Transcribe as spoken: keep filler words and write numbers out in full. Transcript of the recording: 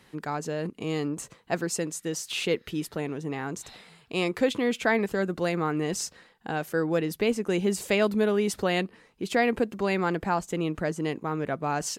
in Gaza, and ever since this shit peace plan was announced. And Kushner's trying to throw the blame on this uh, for what is basically his failed Middle East plan. He's trying to put the blame on the Palestinian president, Mahmoud Abbas,